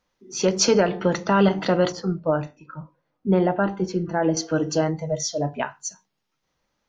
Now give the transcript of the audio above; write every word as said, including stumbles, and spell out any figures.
Si accede al portale attraverso un portico, nella parte centrale sporgente verso la piazza.